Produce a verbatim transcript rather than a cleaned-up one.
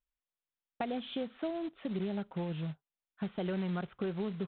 Палящее солнце грело кожу, а соленый морской воздух